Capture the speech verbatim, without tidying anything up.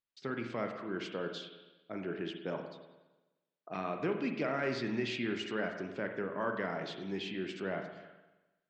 thirty-five career starts under his belt. Uh, there'll be guys in this year's draft. In fact, there are guys in this year's draft